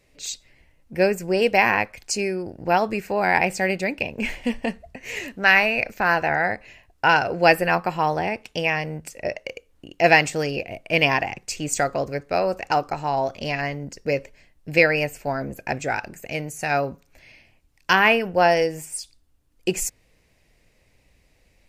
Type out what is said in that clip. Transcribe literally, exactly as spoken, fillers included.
which goes way back to well before I started drinking. My father uh, was an alcoholic and uh, eventually an addict. He struggled with both alcohol and with various forms of drugs. And so I was experiencing